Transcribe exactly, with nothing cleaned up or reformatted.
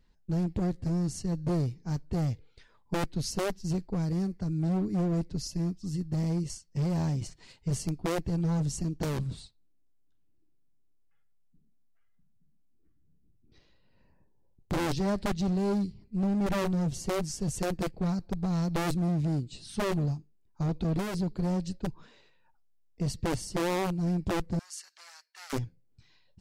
na importância de até oitocentos e quarenta mil e oitocentos e dez reais e cinquenta e nove centavos. Projeto de Lei número novecentos e sessenta e quatro barra dois mil e vinte. Súmula. Autoriza o crédito especial na importância de até